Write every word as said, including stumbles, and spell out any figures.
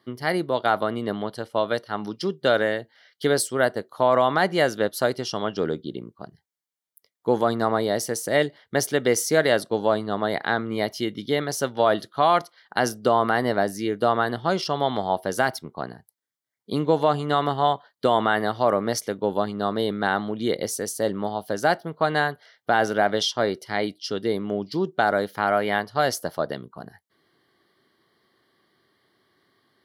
تری با قوانین متفاوت هم وجود داره که به صورت کارآمدی از وبسایت شما جلوگیری میکنه. گواهینامه اس اس ال مثل بسیاری از گواهینامه‌های امنیتی دیگه مثل وایلد کارت از دامنه و زیر دامنه های شما محافظت میکنند. این گواهینامه ها دامنه ها رو مثل گواهینامه معمولی اس اس ال محافظت میکنند و از روش های تایید شده موجود برای فرایندها استفاده میکنند.